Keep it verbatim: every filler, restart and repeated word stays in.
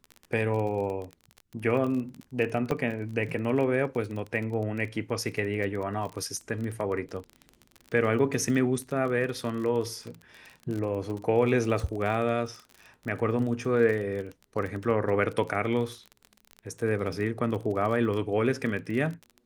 Pero yo, de tanto que, de que no lo veo, pues no tengo un equipo así que diga yo, "Ah, no, pues este es mi favorito". Pero algo que sí me gusta ver son los, los goles, las jugadas. Me acuerdo mucho de, por ejemplo, Roberto Carlos, este de Brasil, cuando jugaba y los goles que metía.